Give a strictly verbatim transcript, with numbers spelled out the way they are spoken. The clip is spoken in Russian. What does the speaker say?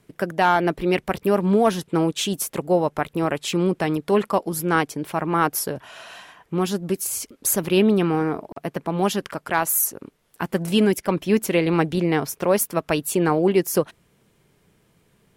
когда, например, партнер может научить другого партнера чему-то, а не только узнать информацию. Может быть, со временем это поможет как раз отодвинуть компьютер или мобильное устройство, пойти на улицу.